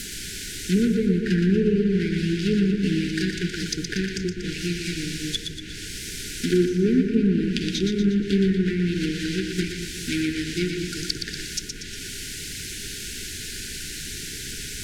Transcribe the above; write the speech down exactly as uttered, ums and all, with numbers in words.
Moja ni kamili na nyingine imekatwa katikati kwa hivyo ni nusu. Ngozi yake ni ya kijani ila ndani ni nyeupe na yenye mbevu katikati.